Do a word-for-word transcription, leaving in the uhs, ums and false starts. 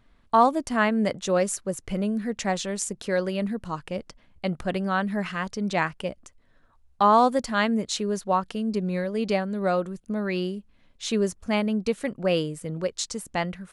All the time that Joyce was pinning her treasures securely in her pocket and putting on her hat and jacket, all the time that she was walking demurely down the road with Marie, she was planning different ways in which to spend her